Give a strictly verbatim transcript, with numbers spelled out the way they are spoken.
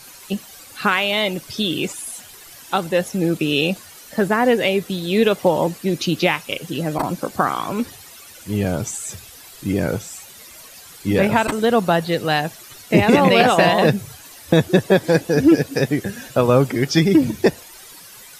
high-end piece of this movie, because that is a beautiful Gucci jacket he has on for prom. Yes. Yes. Yes. They had a little budget left. They had a little. Hello, Gucci.